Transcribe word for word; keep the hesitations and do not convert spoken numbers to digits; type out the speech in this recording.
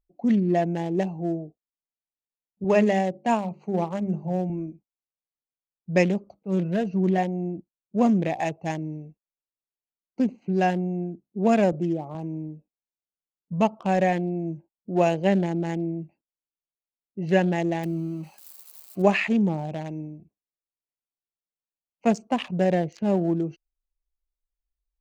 كل ما له ولا تعفو عنهم بل اقتل رجلا وامرأة طفلا ورضيعا بقرا وغنما جملا وحمارا. فاستحضر شاول